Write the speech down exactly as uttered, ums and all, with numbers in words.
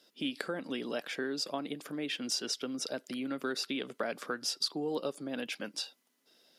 He currently lectures on information systems at the University of Bradford's School of Management.